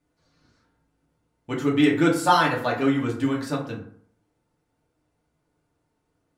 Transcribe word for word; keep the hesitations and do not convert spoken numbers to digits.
Which would be a good sign if like O U was doing something